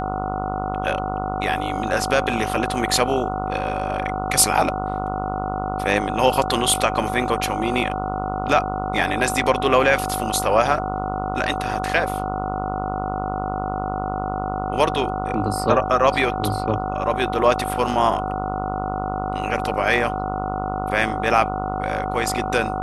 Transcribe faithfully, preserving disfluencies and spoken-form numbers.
يعني من الاسباب اللي خلتهم يكسبوا كاس العالم. فاهم؟ اللي هو خط النص بتاع كامافينجا وتشاوميني، لا يعني الناس دي برضو لو لعبت في مستواها لا انت هتخاف. وبرضو بالظبط رابيوت بالظبط. رابيوت دلوقتي في فورمه غير طبيعيه، فاهم؟ بيلعب كويس جدا.